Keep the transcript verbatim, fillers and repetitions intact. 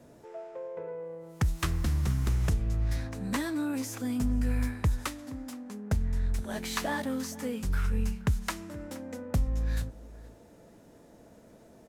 Memories linger like shadows, they creep.